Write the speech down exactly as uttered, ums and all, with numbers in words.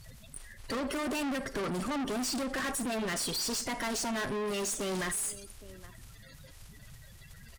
東京電力と日本原子力発電が出資した会社が運営しています。